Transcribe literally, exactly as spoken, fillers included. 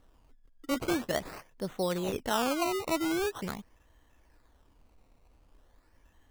Which is this? The forty-eight dollar one or the original?